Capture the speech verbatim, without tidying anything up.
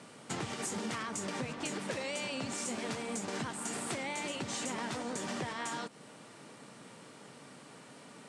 Tonight we're breaking free, sailing across the sea, traveling.